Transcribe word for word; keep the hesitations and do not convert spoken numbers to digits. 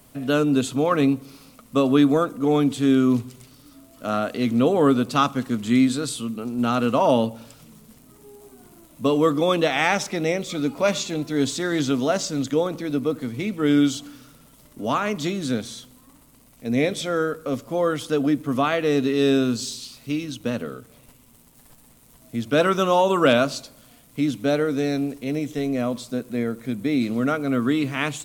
done this morning, but we weren't going to uh, ignore the topic of Jesus, not at all. But we're going to ask and answer the question through a series of lessons going through the book of Hebrews, why Jesus? And the answer, of course, that we provided is He's better. He's better than all the rest. He's better than anything else that there could be. And we're not going to rehash